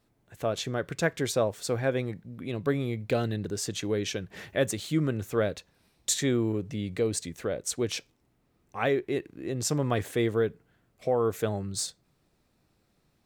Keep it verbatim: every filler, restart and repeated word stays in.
I thought she might protect herself, so having, you know, bringing a gun into the situation adds a human threat to the ghosty threats, which I, it, in some of my favorite horror films,